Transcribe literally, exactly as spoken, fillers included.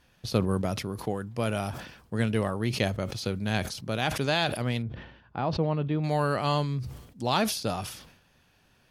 episode we're about to record, but uh, we're going to do our recap episode next. But after that, I mean, I also want to do more um, live stuff.